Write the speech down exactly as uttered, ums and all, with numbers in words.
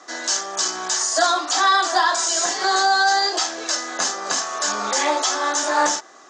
Sometimes I feel good. At times I